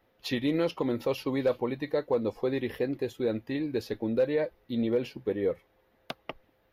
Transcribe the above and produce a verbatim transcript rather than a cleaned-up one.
Chirinos comenzó su vida política cuando fue dirigente estudiantil de secundaria y nivel superior.